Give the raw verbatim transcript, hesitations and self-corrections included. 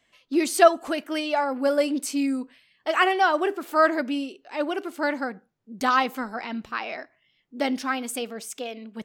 you so quickly are willing to, like, I don't know, I would have preferred her be, I would have preferred her die for her empire than trying to save her skin with